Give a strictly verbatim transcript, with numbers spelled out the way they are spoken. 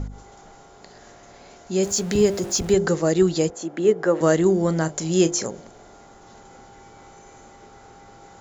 я тебе это тебе говорю я тебе говорю он ответил